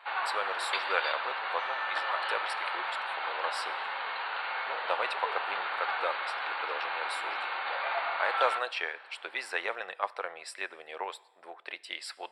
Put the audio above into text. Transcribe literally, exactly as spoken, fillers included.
с вами рассуждали об этом в одном из октябрьских выпусков email рассылки. Ну, давайте пока примем как данность для продолжения рассуждения. А это означает, что весь заявленный авторами исследования рост двух третей свода